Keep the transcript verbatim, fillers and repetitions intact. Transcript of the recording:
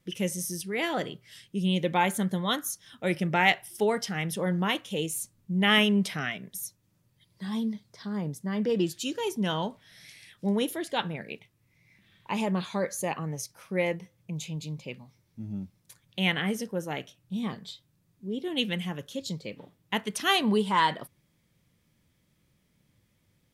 because this is reality. You can either buy something once or you can buy it four times, or in my case, nine times. Nine times, nine babies. Do you guys know when we first got married, I had my heart set on this crib and changing table. Mm-hmm. And Isaac was like, Ange, we don't even have a kitchen table. At the time we had a